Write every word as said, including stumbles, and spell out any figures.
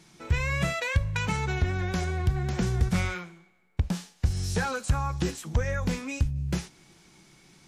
Cellar Talk, it's where we meet.